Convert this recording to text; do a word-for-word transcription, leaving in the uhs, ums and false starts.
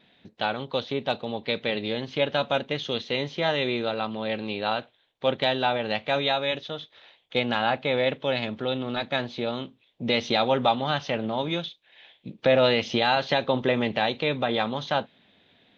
Faltaron cositas, como que perdió en cierta parte su esencia debido a la modernidad, porque la verdad es que había versos que nada que ver, por ejemplo, en una canción decía volvamos a ser novios, pero decía, o sea, complementar y que vayamos a